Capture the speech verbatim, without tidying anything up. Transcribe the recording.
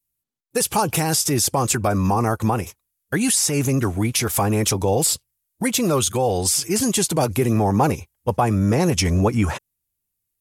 This podcast is sponsored by Monarch Money. Are you saving to reach your financial goals? Reaching those goals isn't just about getting more money, but by managing what you have.